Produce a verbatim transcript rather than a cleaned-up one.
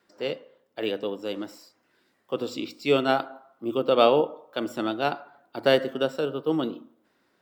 でありがとうございます。今年必要な御言葉を神様が与えてくださるとともに、